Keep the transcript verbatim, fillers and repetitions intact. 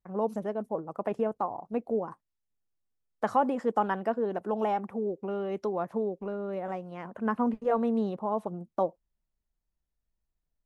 กางร่มใส่เสื้อกันฝนแล้วก็ไปเที่ยวต่อไม่กลัวแต่ข้อดีคือตอนนั้นก็คือแบบโรงแรมถูกเลยตั๋วถูกเลยอะไรเงี้ยนักท่องเที่ยวไม่มีเพราะว่าฝนตก